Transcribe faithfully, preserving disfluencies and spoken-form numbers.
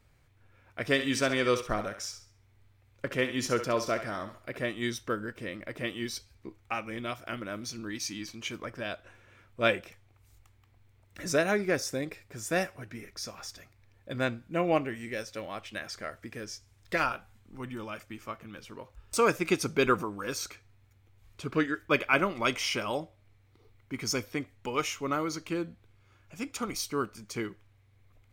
I can't use any of those products. I can't use Hotels dot com. I can't use Burger King. I can't use, oddly enough, M and M's and Reese's and shit like that. Like, is that how you guys think? Because that would be exhausting. And then, no wonder you guys don't watch NASCAR. Because, God, would your life be fucking miserable. So I think it's a bit of a risk to put your... Like, I don't like Shell. Because I think Bush, when I was a kid... I think Tony Stewart did too.